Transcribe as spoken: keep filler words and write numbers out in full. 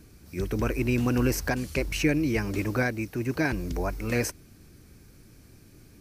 YouTuber ini menuliskan caption yang diduga ditujukan buat Les